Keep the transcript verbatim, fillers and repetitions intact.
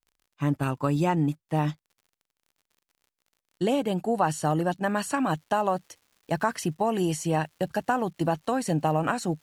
Häntä alkoi jännittää. Lehden kuvassa olivat nämä samat talot ja kaksi poliisia, jotka taluttivat toisen talon asukkaita